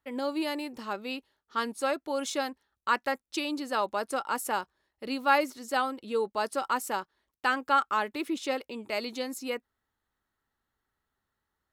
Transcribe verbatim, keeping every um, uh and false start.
णवी आनी धावी हांचोय पोर्शन आतां चेंज जावपाचो आसा रिवायज्ड जावन येवपाचो आसा तांकां आर्टिफिशल इंटेलिजन्स ये